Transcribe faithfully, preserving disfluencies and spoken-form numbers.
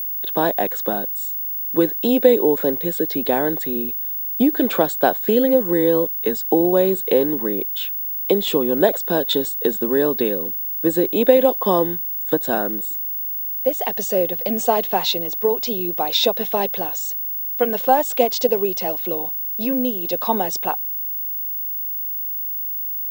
by experts. With eBay Authenticity Guarantee, you can trust that feeling of real is always in reach. Ensure your next purchase is the real deal. Visit ebay dot com for terms. This episode of Inside Fashion is brought to you by Shopify Plus. From the first sketch to the retail floor, you need a commerce platform.